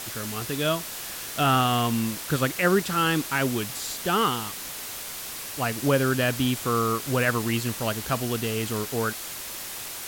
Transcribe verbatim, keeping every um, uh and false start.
or a month ago. Um, because like every time I would stop, like whether that be for whatever reason for like a couple of days or, or